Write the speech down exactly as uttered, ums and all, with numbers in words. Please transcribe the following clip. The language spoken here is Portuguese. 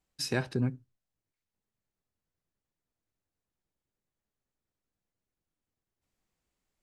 certo, né?